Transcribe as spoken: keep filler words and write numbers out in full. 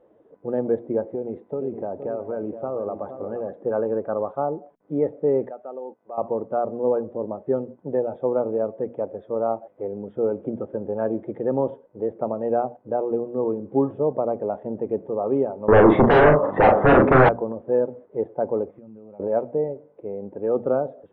una investigación histórica que ha realizado la pastronera Esther Alegre Carvajal, y este catálogo va a aportar nueva información de las obras de arte que atesora el Museo del Quinto Centenario y que queremos de esta manera darle un nuevo impulso para que la gente que todavía no lo ha visitado se acerque a conocer esta colección de obras de arte que, entre otras,